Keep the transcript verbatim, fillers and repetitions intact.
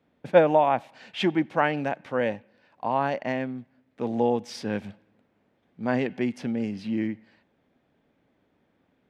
of her life, she'll be praying that prayer. I am the Lord's servant. May it be to me as you